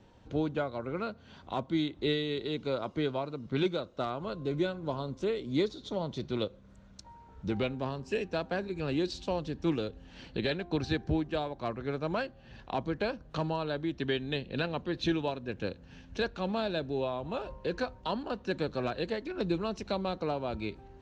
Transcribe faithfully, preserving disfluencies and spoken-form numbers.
පූජා කරගෙන අපි ඒ ඒක අපේ වරද පිළිගත්තාම දෙවියන් වහන්සේ යේසුස් වහන්සේ තුල දෙවියන් වහන්සේ ඉතා පැහැදිලි කරන යේසුස් වහන්සේ තුල ඒ කියන්නේ කුරුසේ පූජාව කරගෙන තමයි අපිට කමා ලැබී තිබෙන්නේ. එහෙනම් අපේ සිළු වර්ධයට ඒක කමා ලැබුවාම ඒක අමතක කළා. ඒක කියන්නේ දෙවියන් වහන්සේ කමා කළා වගේ.